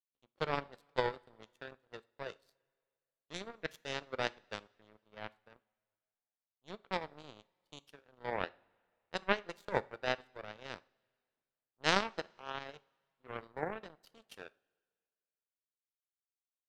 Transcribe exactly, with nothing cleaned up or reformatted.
He put on his clothes and returned to his place. Do you understand what I have done for you? He asked them. You call me teacher and Lord, and rightly so, for that is what I am. Now that I, your Lord and teacher,